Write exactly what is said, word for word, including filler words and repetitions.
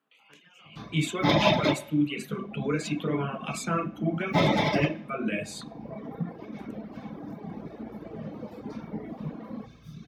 I suoi principali studi e strutture si trovano a Sant Cugat del Vallès.